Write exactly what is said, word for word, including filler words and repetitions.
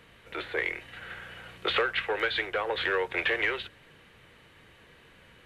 the scene. The search for missing Dallas hero continues.